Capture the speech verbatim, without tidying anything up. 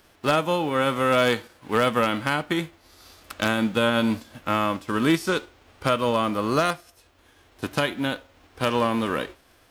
level wherever I wherever I'm happy, and then um, to release it, pedal on the left. To tighten it, pedal on the right.